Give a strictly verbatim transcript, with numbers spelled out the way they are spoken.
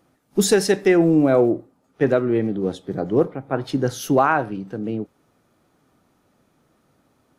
O C C P um é o P W M do aspirador, para partida suave e também o